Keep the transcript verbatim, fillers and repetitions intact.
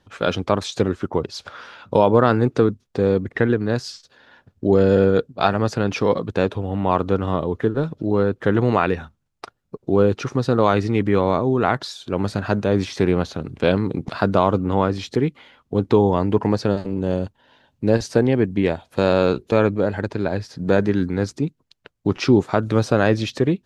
عشان تعرف تشتغل فيه كويس. هو عبارة عن ان انت بت... بتكلم ناس وعلى مثلا شقق بتاعتهم هم عارضينها او كده، وتكلمهم عليها، وتشوف مثلا لو عايزين يبيعوا او العكس، لو مثلا حد عايز يشتري مثلا، فاهم، حد عارض ان هو عايز يشتري وانتوا عندكم مثلا آه، ناس تانية بتبيع، فتعرض بقى الحاجات اللي عايز تتباع دي للناس دي، وتشوف حد مثلا عايز يشتري،